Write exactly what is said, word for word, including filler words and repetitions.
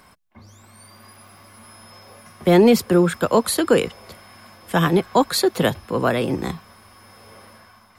Bennys bror ska också gå ut, för han är också trött på att vara inne.